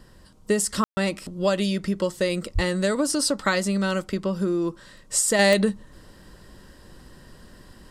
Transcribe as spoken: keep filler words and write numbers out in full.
this comic, what do you people think? And there was a surprising amount of people who said